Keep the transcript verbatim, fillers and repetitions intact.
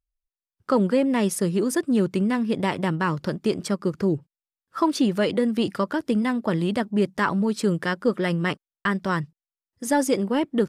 Cổng game này sở hữu rất nhiều tính năng hiện đại đảm bảo thuận tiện cho cược thủ. Không chỉ vậy, đơn vị có các tính năng quản lý đặc biệt tạo môi trường cá cược lành mạnh, an toàn. Giao diện web được